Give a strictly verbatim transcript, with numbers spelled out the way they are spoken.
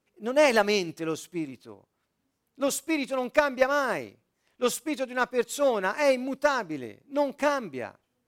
Non è la mente lo spirito. Lo spirito non cambia mai. Lo spirito di una persona è immutabile, non cambia.